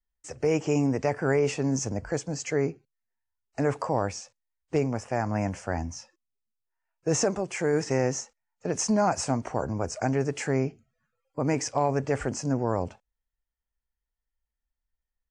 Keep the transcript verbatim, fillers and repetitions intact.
the baking, the decorations, and the Christmas tree, and of course, being with family and friends. The simple truth is that it's not so important what's under the tree. What makes all the difference in the world